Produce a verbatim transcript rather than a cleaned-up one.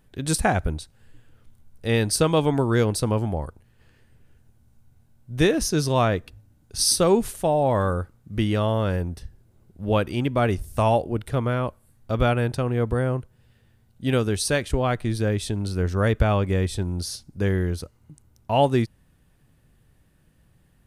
It just happens. And some of them are real and some of them aren't. This is like so far beyond what anybody thought would come out about Antonio Brown. You know, there's sexual accusations, there's rape allegations, there's all these.